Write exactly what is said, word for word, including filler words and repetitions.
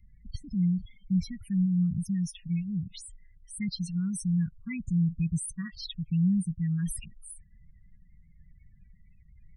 Fitted, and took from them what was most for their use, such as rising up quietly they dispatched with the ends of their muskets.